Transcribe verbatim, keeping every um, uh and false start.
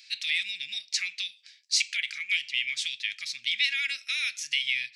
というものもちゃんとしっかり考えてみましょうというか、そのリベラルアーツでいう